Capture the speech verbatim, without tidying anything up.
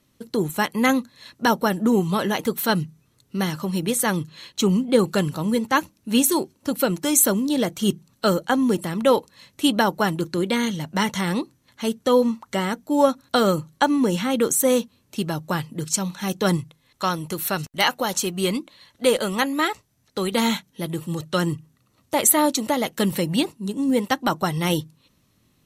tủ vạn năng, bảo quản đủ mọi loại thực phẩm, mà không hề biết rằng chúng đều cần có nguyên tắc. Ví dụ, thực phẩm tươi sống như là thịt ở âm mười tám độ thì bảo quản được tối đa là ba tháng, hay tôm, cá, cua ở âm mười hai độ C thì bảo quản được trong hai tuần. Còn thực phẩm đã qua chế biến để ở ngăn mát tối đa là được một tuần. Tại sao chúng ta lại cần phải biết những nguyên tắc bảo quản này?